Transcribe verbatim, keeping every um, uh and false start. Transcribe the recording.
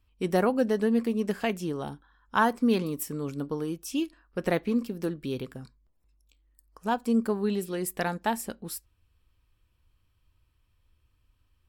и дорога до домика не доходила, а от мельницы нужно было идти по тропинке вдоль берега. Клавдинька вылезла из тарантаса,